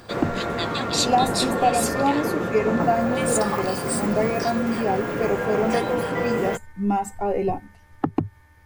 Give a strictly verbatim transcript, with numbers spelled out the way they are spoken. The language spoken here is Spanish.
Las instalaciones sufrieron daños durante la Segunda Guerra Mundial, pero fueron reconstruidas más adelante.